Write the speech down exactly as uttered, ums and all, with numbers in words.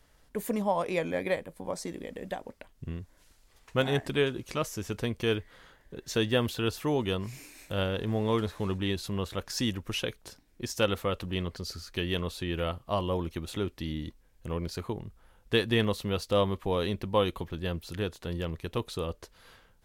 Då får ni ha er lilla grädde på var sidogrädde där borta. Mm. Men är inte det klassiskt? Jag tänker så här, jämställdhetsfrågan eh, i många organisationer blir som någon slags sidoprojekt istället för att det blir något som ska genomsyra alla olika beslut i en organisation. Det, det är något som jag stör mig på, inte bara i kopplat till jämställdhet utan jämlikhet också, att